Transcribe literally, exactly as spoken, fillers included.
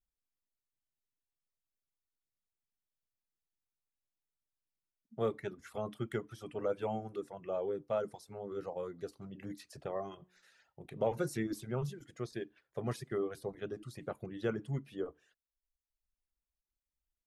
Ouais, ok, donc tu feras un truc euh, plus autour de la viande, enfin de la, ouais, pas forcément euh, genre euh, gastronomie de luxe, et cetera. Ok, bah en fait c'est c'est bien aussi parce que tu vois, c'est, enfin moi je sais que restaurant Grid et tout, c'est hyper convivial et tout, et puis euh,